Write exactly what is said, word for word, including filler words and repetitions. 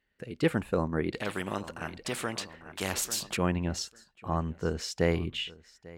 A different film read every month and different guests joining us on the stage.